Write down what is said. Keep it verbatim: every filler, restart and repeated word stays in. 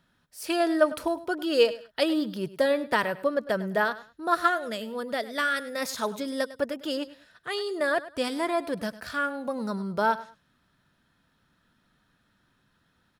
ꯁꯦꯜ ꯂꯧꯊꯣꯛꯄꯒꯤ ꯑꯩꯒꯤ ꯇꯔꯟ ꯇꯥꯔꯛꯄ ꯃꯇꯝꯗ ꯃꯍꯥꯛꯅ ꯑꯩꯉꯣꯟꯗ ꯂꯥꯟꯅ ꯁꯥꯎꯖꯤꯜꯂꯛꯄꯗꯒꯤ ꯑꯩꯅ ꯇꯦꯜꯂꯔ ꯑꯗꯨꯗ ꯈꯥꯡꯕ ꯉꯝꯕ